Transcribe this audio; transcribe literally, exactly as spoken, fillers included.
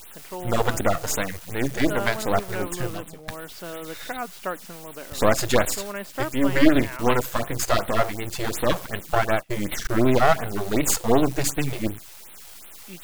control. No, it's about the same. These, these so events will have to move a little bit more, so the crowd starts in a little bit early. So I suggest, so when I start if you really now, want to fucking start diving into yourself and find out who you truly are and release all of this thing that you've